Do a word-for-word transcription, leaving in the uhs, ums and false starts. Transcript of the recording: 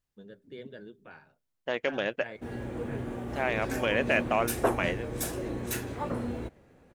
เหมือนกับเตรียมกันหรือเปล่าใช่ก็เหมือนตั้งใจแต่ใช่ครับเหมือนตั้งแต่ตอนสมัย